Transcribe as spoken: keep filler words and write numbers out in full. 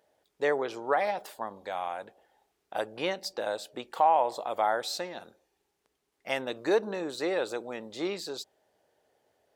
There was wrath from God against us because of our sin. And the good news is that when Jesus